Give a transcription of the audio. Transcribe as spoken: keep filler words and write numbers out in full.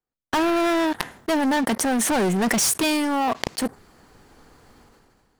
ああ、でもなんかちょ、そうです。なんか視点をちょっ